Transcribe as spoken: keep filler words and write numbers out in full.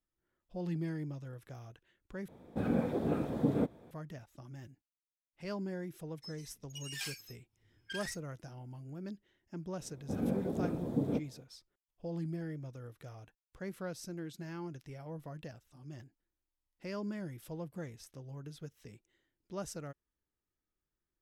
Holy Mary, Mother of God, pray for our death. Amen. Hail Mary, full of grace, the Lord is with thee. Blessed art thou among women, and blessed is the fruit of thy womb, Jesus. Holy Mary, Mother of God, pray for us sinners now and at the hour of our death. Amen. Hail Mary, full of grace, the Lord is with thee. Blessed art